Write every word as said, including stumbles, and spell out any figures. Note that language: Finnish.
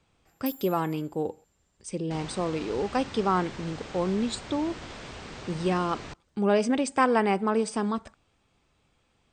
kaikki vaan niinku silleen soljuu, kaikki vaan niinku onnistuu. Ja mulla oli esimerkiksi tällainen, että mä olin jossain matkalla